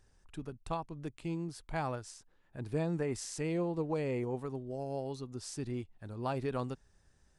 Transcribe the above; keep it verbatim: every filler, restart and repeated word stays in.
to the top of the king's palace, and then they sailed away over the walls of the city and alighted on the